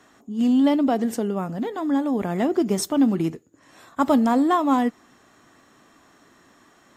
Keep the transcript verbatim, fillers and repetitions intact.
இல்லைன்னு பதில் சொல்லுவாங்கன்னு நம்மளால ஒரு அளவுக்கு கெஸ் பண்ண முடியுது. அப்போ நல்லா வாழ்